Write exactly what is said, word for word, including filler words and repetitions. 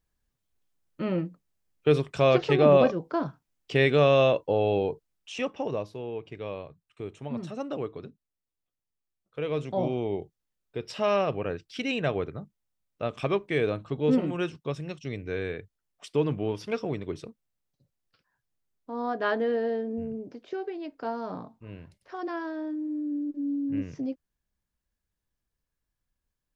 응. 그래서 가 취업하면 뭐가 걔가 좋을까? 걔가 어 취업하고 나서 걔가 그 조만간 차 응. 산다고 했거든. 어. 그래가지고 그 차 뭐라 해야 지 키링이라고 해야 되나? 나 가볍게 난 그거 응. 선물해줄까 생각 중인데 혹시 너는 뭐 생각하고 있는 거 있어? 어, 음, 나는 이제 취업이니까 음, 편한 음. 스니커